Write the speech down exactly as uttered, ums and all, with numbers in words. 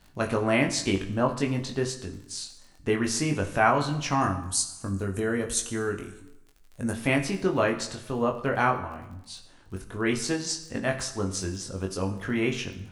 Like a landscape melting into distance, they receive a thousand charms from their very obscurity, and the fancy delights to fill up their outlines with graces and excellences of its own creation.